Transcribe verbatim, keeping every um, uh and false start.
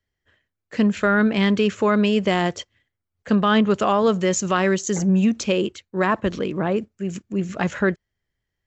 confirm, Andy, for me that combined with all of this, viruses mutate rapidly, right? We've we've I've heard